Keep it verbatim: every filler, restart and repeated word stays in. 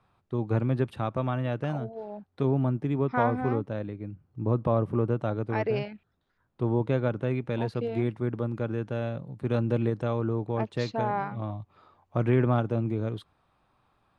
तो घर में जब छापा मारने जाता है ना, ओ। तो वो मंत्री बहुत हाँ पावरफुल हाँ। होता है, लेकिन बहुत पावरफुल होता है, ताकतवर होता अरे। है। तो वो क्या करता है कि पहले सब ओके। गेट वेट बंद कर देता है, फिर अंदर लेता है वो लोगों को और चेक अच्छा। कर, हाँ, और रेड मारता है उनके घर।